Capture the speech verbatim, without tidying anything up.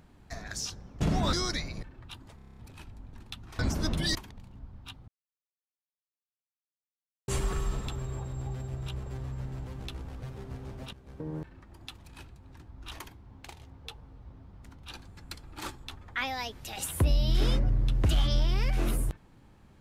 Ass. One duty. That's the beauty. I like to sing.